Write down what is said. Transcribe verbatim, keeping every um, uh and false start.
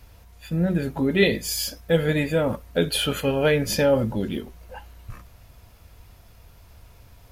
Tenna-d deg wul-is: abrid-a ad d-ssufɣeɣ ayen sɛiɣ deg wul-iw.